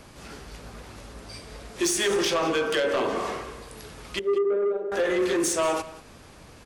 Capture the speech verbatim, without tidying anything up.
इसलिए खुशामदीद कहता हूं कि तहरीक इंसाफ